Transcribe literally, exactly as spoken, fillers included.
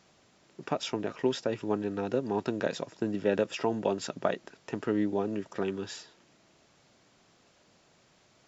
apart from their close ties with one another, mountain guides often develop strong bonds albeit temporary ones with climbers.